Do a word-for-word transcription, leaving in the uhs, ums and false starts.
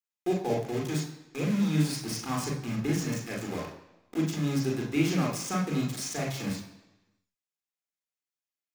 Football coaches only use this concept in business as well, which means the division of something into sections